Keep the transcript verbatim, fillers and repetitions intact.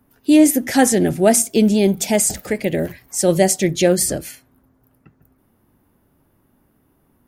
He is the cousin of West Indian Test cricketer Sylvester Joseph.